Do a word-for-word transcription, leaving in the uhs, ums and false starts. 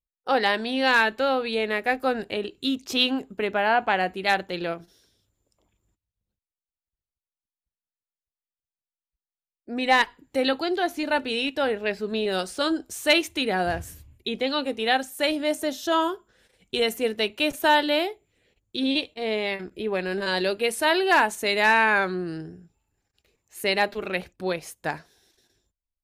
Hola amiga, ¿todo bien? Acá con el I Ching preparada para tirártelo. Mira, te lo cuento así rapidito y resumido. Son seis tiradas y tengo que tirar seis veces yo y decirte qué sale y, eh, y bueno, nada, lo que salga será, mm, será tu respuesta.